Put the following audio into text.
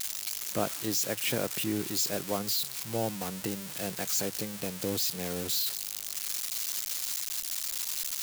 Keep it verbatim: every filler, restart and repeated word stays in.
but its actual appeal is at once more mundane and exciting than those scenarios.